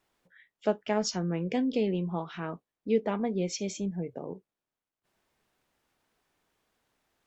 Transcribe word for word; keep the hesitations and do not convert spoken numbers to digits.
佛教陳榮根紀念學校要搭乜嘢車先去到